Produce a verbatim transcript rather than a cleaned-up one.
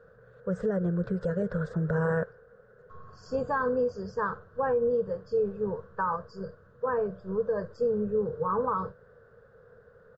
我是来内蒙古加盖头上班。西藏历史上外力的介入导致外族的进入往往